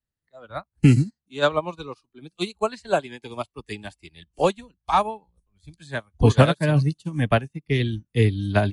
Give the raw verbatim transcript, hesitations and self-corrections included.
¿verdad? Uh-huh. Y hablamos de los suplementos. Oye, ¿cuál es el alimento que más proteínas tiene? ¿El pollo? ¿El pavo? Siempre se recuerda. Pues ahora que lo has dicho, me parece que el, el,